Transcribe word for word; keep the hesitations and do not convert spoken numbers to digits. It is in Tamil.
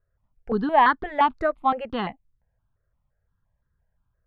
புது ஆப்பிள் லேப்டாப் வாங்கிட்டேன்.